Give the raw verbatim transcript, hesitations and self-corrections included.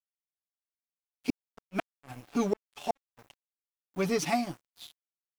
He was a man who worked hard with his hands.